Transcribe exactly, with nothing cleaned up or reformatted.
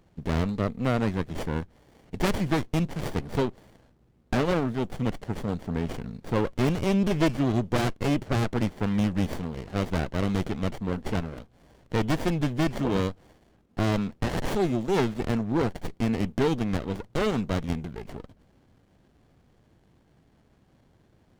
down, but I'm not exactly sure. It's actually very interesting. So I don't want to reveal too much personal information. So an individual who bought a property from me recently, how's that? That'll make it much more general. Okay, this individual um, actually lived and worked in a building that was owned by the individual.